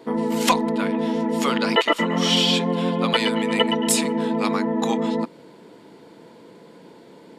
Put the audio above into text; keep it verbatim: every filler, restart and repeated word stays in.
Fuck deg, føl deg ikke for noe shit. La meg gjøre min egen ting, la meg gå.